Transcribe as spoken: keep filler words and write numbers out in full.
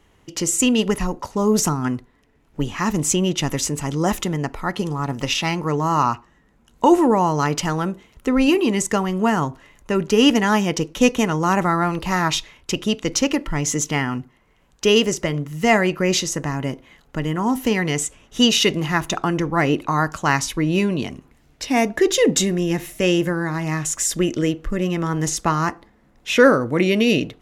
to see me without clothes on. We haven't seen each other since I left him in the parking lot of the Shangri-La. Overall, I tell him, the reunion is going well, though Dave and I had to kick in a lot of our own cash to keep the ticket prices down. Dave has been very gracious about it, but in all fairness, he shouldn't have to underwrite our class reunion. Ted, could you do me a favor? I ask sweetly, putting him on the spot. Sure, what do you need?